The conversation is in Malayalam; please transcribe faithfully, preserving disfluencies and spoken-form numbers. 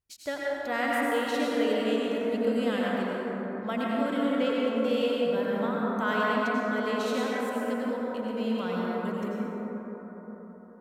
ട്രാൻസ് ഏഷ്യൻ റെയിൽവേ നിർമ്മിക്കുകയാണെങ്കിൽ മണിപ്പൂരിലൂടെ ഇന്ത്യയെ ബർമ, തായ്ലൻഡ്, മലേഷ്യ, സിംഗപ്പൂർ എന്നിവയുമായി ബന്ധിപ്പിക്കും.